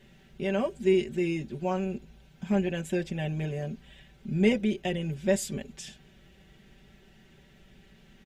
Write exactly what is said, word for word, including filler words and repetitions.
You know, the, the one hundred thirty-nine million may be an investment